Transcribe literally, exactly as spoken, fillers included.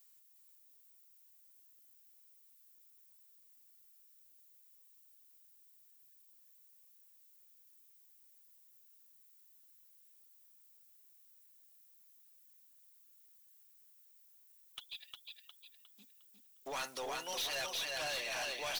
Cuando uno se da cuenta de algo así,